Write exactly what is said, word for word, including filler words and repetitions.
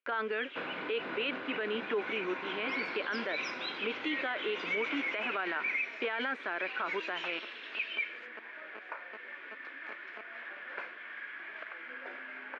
کانگڑ ایک بید کی بنی ٹوکری ہوتی ہے جس کے اندر مٹی کا ایک موٹی تہ والا پیالہ سا رکھا ہوتا ہے۔